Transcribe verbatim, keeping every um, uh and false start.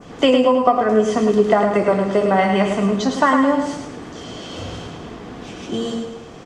Tengo un compromiso militante con el tema desde hace muchos años y